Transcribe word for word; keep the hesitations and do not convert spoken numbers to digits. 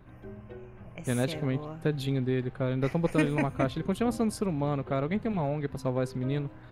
Geneticamente, tadinho dele, cara. Ainda estão botando ele numa caixa. Ele continua sendo ser humano, cara. Alguém tem uma O N G pra salvar esse menino?